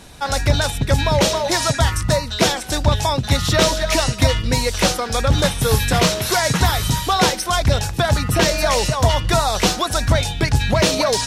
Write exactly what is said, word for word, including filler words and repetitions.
Like an Eskimo, here's a backstage pass to a funky show. Come give me a kiss under the mistletoe. Great night, my life's like a fairy tale. Orca was a great big whale.